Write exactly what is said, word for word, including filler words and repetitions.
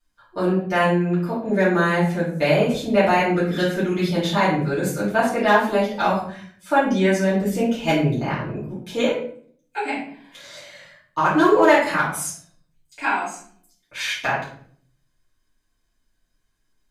Und dann gucken wir mal, für welchen der beiden Begriffe du dich entscheiden würdest und was wir da vielleicht auch von dir so ein bisschen kennenlernen. Okay? Okay. Ordnung oder Chaos? Chaos. Stadt.